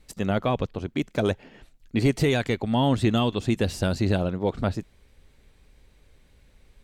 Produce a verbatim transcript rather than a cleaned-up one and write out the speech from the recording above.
sitten nämä kaupat tosi pitkälle, niin sitten sen jälkeen, kun mä oon siinä autossa itsessään sisällä, niin voiko mä sitten